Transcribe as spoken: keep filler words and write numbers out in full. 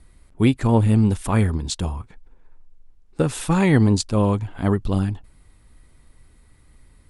We call him the fireman's dog." "The fireman's dog," I replied.